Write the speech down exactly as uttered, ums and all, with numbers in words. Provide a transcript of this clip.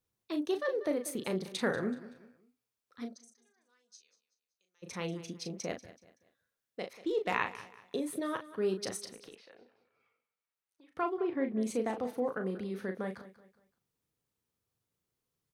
And given that it's the end of term, I'm just going to remind you in my tiny teaching tip that feedback is not grade justification. You've probably heard me say that before, or maybe you've heard my